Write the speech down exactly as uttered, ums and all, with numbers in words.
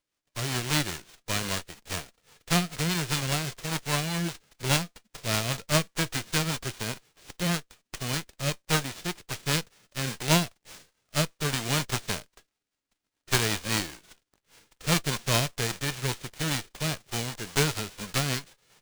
are your leaders by market cap. Top gainers in the last twenty-four hours, Block Cloud up fifty-seven percent, StarkPoint up thirty-six percent, and Block up thirty-one percent. Today's news. TokenSoft, a digital securities platform for business and banks,